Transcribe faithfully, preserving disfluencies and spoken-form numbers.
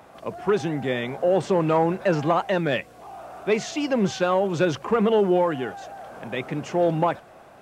a prison gang also known as La M. They see themselves as criminal warriors, and they control much